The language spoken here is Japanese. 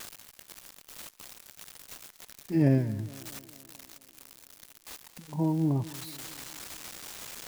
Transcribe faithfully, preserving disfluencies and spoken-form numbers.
ええ。音楽、